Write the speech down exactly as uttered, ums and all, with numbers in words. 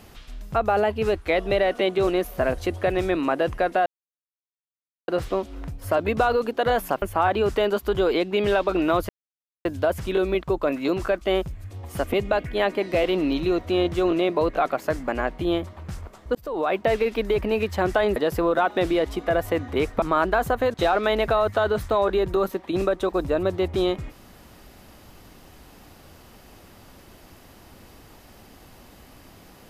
अब हालांकि वे कैद में रहते हैं जो उन्हें संरक्षित करने में मदद करता है। दोस्तों सभी बाघों की तरह शाकाहारी होते हैं दोस्तों, जो एक दिन में लगभग नौ से दस किलो मीट को कंज्यूम करते हैं। सफ़ेद बाघ की आंखें गहरी नीली होती हैं जो उन्हें बहुत आकर्षक बनाती हैं। दोस्तों व्हाइट टाइगर की देखने की क्षमता इन वजह से वो रात में भी अच्छी तरह से देख पा। मादा सफ़ेद चार महीने का होता है दोस्तों, और ये दो से तीन बच्चों को जन्म देती हैं।